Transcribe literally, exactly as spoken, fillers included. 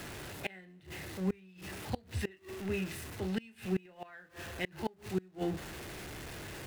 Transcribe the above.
And we hope that we believe we are, and hope we will